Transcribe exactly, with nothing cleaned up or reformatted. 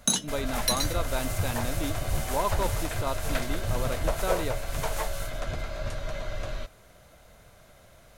ಮುಂಬೈನ Bandra band ಸ್ಟ್ಯಾಂಡ್ನಲ್ಲಿ walk of the ಸ್ಟಾರ್ಸ್ನಲ್ಲಿ ಅವರ ಹಿತ್ತಾಳೆಯ